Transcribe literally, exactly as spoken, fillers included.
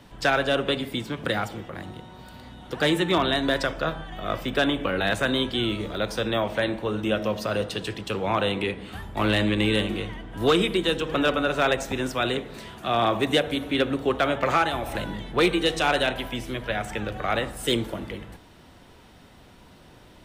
चार हजार रुपये की फीस में प्रयास में पढ़ाएंगे। तो कहीं से भी ऑनलाइन बैच आपका फीका नहीं पड़ रहा है। ऐसा नहीं कि अलग सर ने ऑफलाइन खोल दिया तो अब सारे अच्छे अच्छे टीचर वहाँ रहेंगे, ऑनलाइन में नहीं रहेंगे। वही टीचर जो पंद्रह पंद्रह साल एक्सपीरियंस वाले विद्यापीठ पीडब्ल्यू कोटा में पढ़ा रहे हैं ऑफलाइन में, वही टीचर चार हजार की फीस में प्रयास के अंदर पढ़ा रहे हैं सेम कॉन्टेंट।